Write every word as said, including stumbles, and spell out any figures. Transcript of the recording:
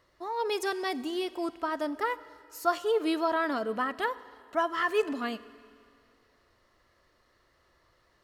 म अमेजनमा दिइएको उत्पादनका सही विवरणहरूबाट प्रभावित भएँ।